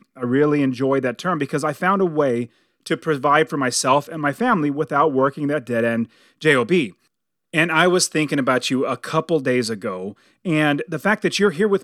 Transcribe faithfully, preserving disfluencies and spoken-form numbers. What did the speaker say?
I really enjoyed that term because I found a way to provide for myself and my family without working that dead-end job. And I was thinking about you a couple days ago, and the fact that you're here with